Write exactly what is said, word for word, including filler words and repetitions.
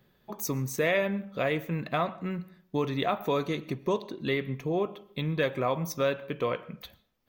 Zum Säen, Reifen, Ernten wurde die Abfolge Geburt, Leben, Tod in der Glaubenswelt bedeutend.